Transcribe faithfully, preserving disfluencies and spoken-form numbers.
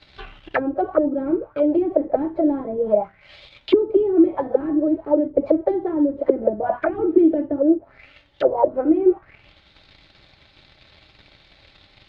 आपका programme NDA सरकार चला रही है, क्योंकि हमें आजाद हुए पूरे पचहत्तर साल हो चुके। मैं बहुत प्राउड फील करता हूँ। तो अब हमें